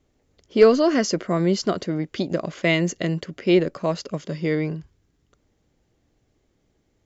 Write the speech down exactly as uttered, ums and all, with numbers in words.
he also has to promise not to repeat the offence and to pay the cost of the hearing